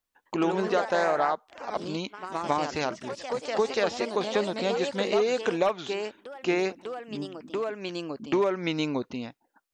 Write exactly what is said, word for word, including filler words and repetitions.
Clue मिल जाता है और आप अपनी वहां से हेल्प ले सकते हैं। कुछ ऐसे क्वेश्चन होते हैं जिसमें एक लफ्ज के डुअल मीनिंग होती है, डुअल मीनिंग होती हैं।